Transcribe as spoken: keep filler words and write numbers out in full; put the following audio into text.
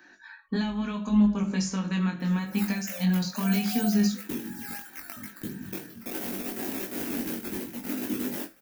Laboró como profesor de matemáticas en los colegios de su